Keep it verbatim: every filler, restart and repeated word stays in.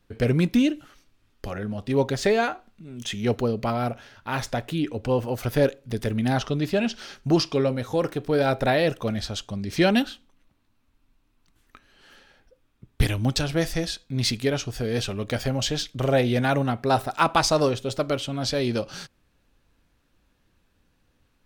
permitir, por el motivo que sea. Si yo puedo pagar hasta aquí o puedo ofrecer determinadas condiciones, busco lo mejor que pueda atraer con esas condiciones. Pero muchas veces ni siquiera sucede eso. Lo que hacemos es rellenar una plaza. Ha pasado esto, esta persona se ha ido.